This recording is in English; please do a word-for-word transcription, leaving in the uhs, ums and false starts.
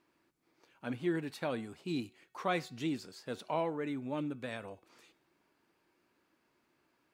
I'm here to tell you, he, Christ Jesus, has already won the battle.